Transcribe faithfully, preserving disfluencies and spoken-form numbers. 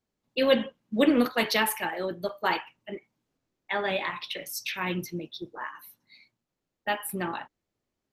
it would, wouldn't look like Jessica. It would look like an L A actress trying to make you laugh. That's not